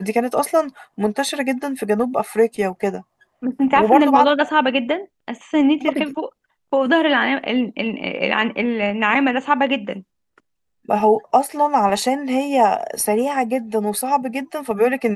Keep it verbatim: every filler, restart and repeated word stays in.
دي كانت أصلا منتشرة جدا في جنوب أفريقيا وكده. بس انت عارفه ان وبرضه بعد الموضوع ده صعب جدا اساسا، ان انت تركبي فوق فوق ظهر العناعه ال- ال- الع- النعامه، ده صعبه جدا. ما هو أصلا علشان هي سريعة جدا وصعب جدا، فبيقولك إن